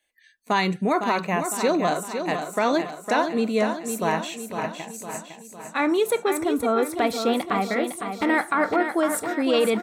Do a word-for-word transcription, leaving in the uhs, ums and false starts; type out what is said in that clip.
Find more Find podcasts more you'll love at frolic dot media slash podcast. Our music was composed by Shane Ivers, and our artwork was created